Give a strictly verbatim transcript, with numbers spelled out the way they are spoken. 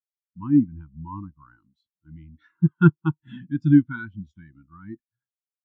Might even have monograms. I mean, it's a new fashion statement, right?